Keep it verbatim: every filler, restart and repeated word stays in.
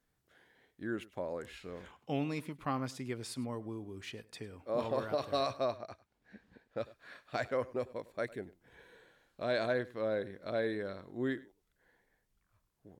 ears polished. So only if you promise to give us some more woo-woo shit too. While we're up there. I don't know if I can. I, I, I, I uh, we.